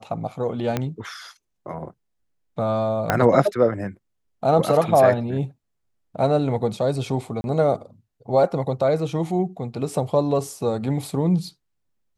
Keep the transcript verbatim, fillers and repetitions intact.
محروق لي يعني. اوف. اه ف انا بس انا وقفت بقى من هنا، أنا وقفت من بصراحه ساعتها يعني يعني. ايه، انا اللي ما كنتش عايز اشوفه، لان انا وقت ما كنت عايز اشوفه كنت لسه مخلص جيم اوف ثرونز،